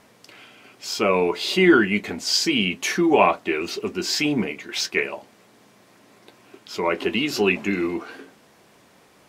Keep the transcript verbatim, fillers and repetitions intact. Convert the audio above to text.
So here you can see two octaves of the C major scale. So I could easily do